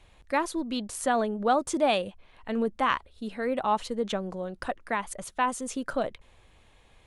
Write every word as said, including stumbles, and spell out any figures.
Grass will be selling well today, and with that he hurried off to the jungle and cut grass as fast as he could.